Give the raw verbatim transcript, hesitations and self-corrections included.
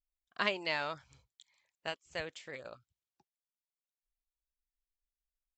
I know. That's so true.